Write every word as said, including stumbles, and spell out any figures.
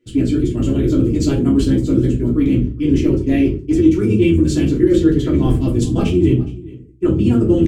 We had Syracuse tomorrow, so I'm going to get some of the inside numbers today, some of the things we're doing pregame into the show today. It's an intriguing game from the sense of here is Syracuse coming off of this much-needed, you know, meat on the bone